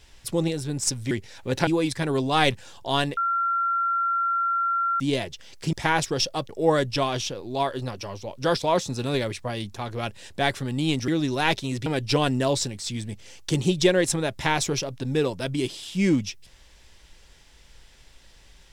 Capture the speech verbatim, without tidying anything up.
It's one thing that's been severe. By the time B Y U's kind of relied on the edge. Can you pass rush up or Josh Larson? Not Josh Larson. Josh Larson's another guy we should probably talk about. Back from a knee injury, really lacking. He's become a John Nelson, excuse me. Can he generate some of that pass rush up the middle? That'd be a huge